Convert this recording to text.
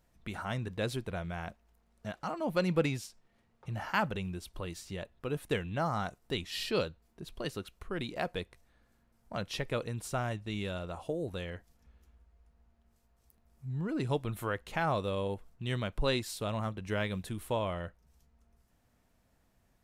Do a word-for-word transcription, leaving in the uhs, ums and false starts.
behind the desert that I'm at. And I don't know if anybody's inhabiting this place yet, but if they're not, they should. This place looks pretty epic. I want to check out inside the uh, the hole there. I'm really hoping for a cow, though, near my place so I don't have to drag them too far.